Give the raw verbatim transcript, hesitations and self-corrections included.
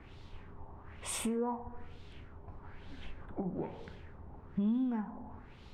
四啊，五，五啊。